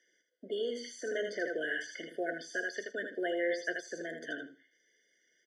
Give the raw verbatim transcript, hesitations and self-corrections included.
These cementoblasts can form subsequent layers of cementum.